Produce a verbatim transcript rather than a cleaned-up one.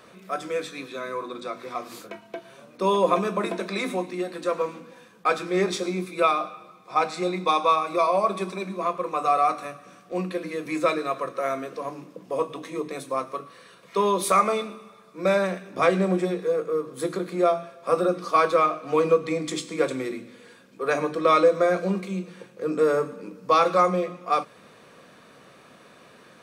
अजमेर शरीफ जाएं और उधर जाके हाजिरी करें। तो हमें बड़ी तकलीफ होती है कि जब हम अजमेर शरीफ या हाजी अली बाबा या और जितने भी वहाँ पर मज़ारात हैं उनके लिए वीज़ा लेना पड़ता है हमें, तो हम बहुत दुखी होते हैं इस बात पर। तो सामीन, मैं भाई ने मुझे जिक्र किया हज़रत ख्वाजा मोइनुद्दीन चिश्ती अजमेरी रहमतुल्लाह अलैह, मैं उनकी बारगाह में आप